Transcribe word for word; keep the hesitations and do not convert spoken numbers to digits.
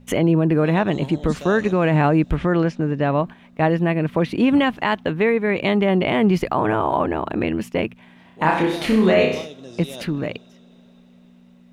anyone to go to heaven. If you prefer to go to hell, you prefer to listen to the devil, God is not going to force you. Even if at the very, very end, end, end, you say, oh no, oh no, I made a mistake. After it's too late, it's too late.